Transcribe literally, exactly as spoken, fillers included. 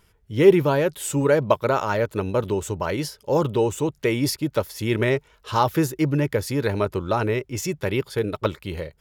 یہ روایت سورۃ بقرہ آیت نمبر دو سو بائیس اور دو سو تئیس کی تفسیر میں حافظ ابن کثیرؒ نے اسی طریق سے نقل کی ہے۔